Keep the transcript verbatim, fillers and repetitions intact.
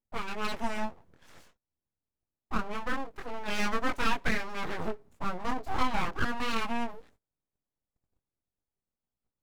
แต่ยังไงคือฝั่งยังต้องทำงานแล้วก็ใช้ตังค์นะคะฝั่งต้องช่วยเหลือพ่อแม่ด้วย